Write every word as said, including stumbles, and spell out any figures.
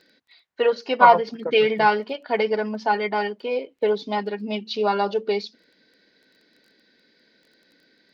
फिर उसके हाँ, बाद हाँ, इसमें कर तेल सकते हैं। डाल के खड़े गरम मसाले डाल के फिर उसमें अदरक मिर्ची वाला जो पेस्ट